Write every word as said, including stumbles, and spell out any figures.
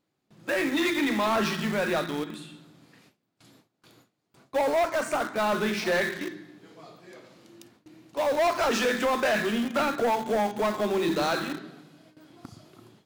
denigre imagem de vereadores, coloca essa casa em xeque, coloca a gente uma berlinda com, com, com a comunidade,